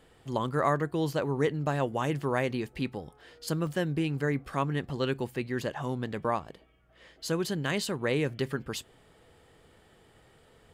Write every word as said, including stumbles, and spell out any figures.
Longer articles that were written by a wide variety of people, some of them being very prominent political figures at home and abroad. So it's a nice array of different perspectives.